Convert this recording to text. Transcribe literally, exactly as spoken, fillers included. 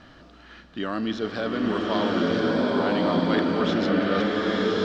The armies of heaven were following him, riding on white horses and